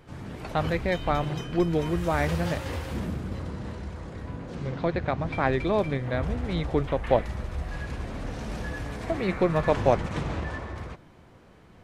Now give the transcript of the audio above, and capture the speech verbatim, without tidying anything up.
ทำได้แค่ความวุ่นวงวุ่นวายแค่นั้นแหละเหมือนเขาจะกลับมาสายอีกรอบหนึ่งนะไม่มีคนสปอร์ตถ้ามีคนมาสปอร์ต